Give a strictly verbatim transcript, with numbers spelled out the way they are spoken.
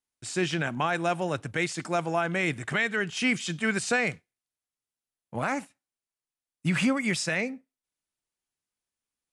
decision at my level, at the basic level I made. The commander-in-chief should do the same. What? You hear what you're saying?